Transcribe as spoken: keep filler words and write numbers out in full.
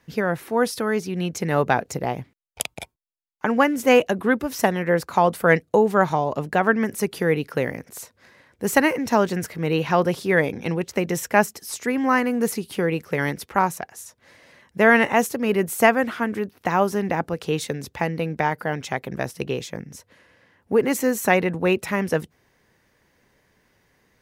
Here are four stories you need to know about today. On Wednesday, a group of senators called for an overhaul of government security clearance. The Senate Intelligence Committee held a hearing in which they discussed streamlining the security clearance process. There are an estimated seven hundred thousand applications pending background check investigations. Witnesses cited wait times of